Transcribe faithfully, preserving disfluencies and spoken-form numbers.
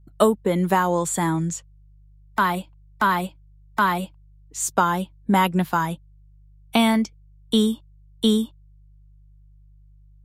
open vowel sounds. I, I, I, spy, magnify, and E, E.